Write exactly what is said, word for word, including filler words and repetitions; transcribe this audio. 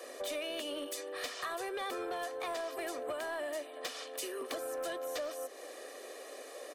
dream. I remember every word you whispered so